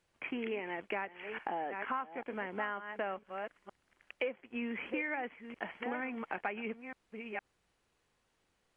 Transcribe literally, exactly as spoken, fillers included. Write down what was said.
tea and I've got a cough drip in my mouth. So if you hear us slurring, if I use